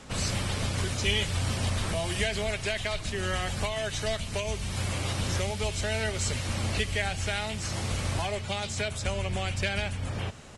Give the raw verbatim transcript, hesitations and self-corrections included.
fifteen. Well, you guys want to deck out your uh, car, truck, boat, snowmobile trailer with some kick-ass sounds. Auto Concepts, Helena, Montana.